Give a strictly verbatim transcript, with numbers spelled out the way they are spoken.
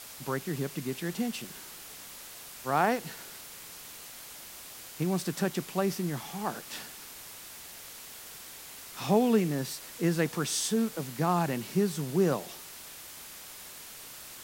break your hip to get your attention, right? He wants to touch a place in your heart. Holiness is a pursuit of God and His will.